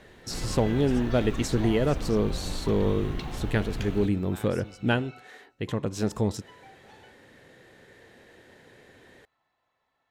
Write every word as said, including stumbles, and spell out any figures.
säsongen väldigt isolerat så, så, så kanske ska vi gå Lindholm före. Men det är klart att det känns konstigt.